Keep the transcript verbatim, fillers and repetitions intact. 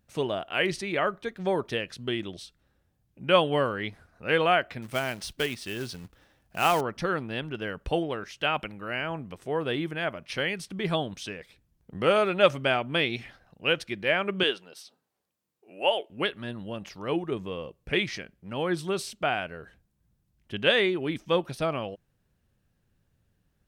full of icy Arctic vortex beetles. Don't worry, they like confined spaces, and I'll return them to their polar stopping ground before they even have a chance to be homesick. But enough about me. Let's get down to business. Walt Whitman once wrote of a patient, noiseless spider. Today, we focus on a